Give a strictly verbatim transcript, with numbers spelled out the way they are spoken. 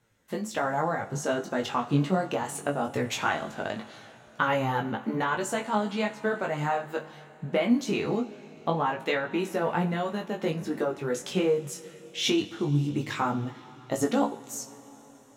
And start our episodes by talking to our guests about their childhood. I am not a psychology expert, but I have been to a lot of therapy, so I know that the things we go through as kids shape who we become as adults.